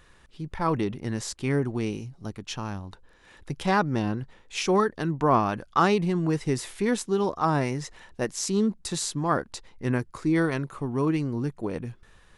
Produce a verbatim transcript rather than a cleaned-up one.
He pouted in a scared way like a child. The cabman, short and broad, eyed him with his fierce little eyes that seemed to smart in a clear and corroding liquid.